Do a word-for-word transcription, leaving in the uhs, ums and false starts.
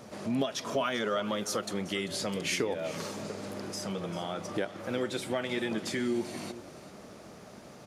much quieter, I might start to engage some of sure. the uh, some of the mods. Yeah. And then we're just running it into two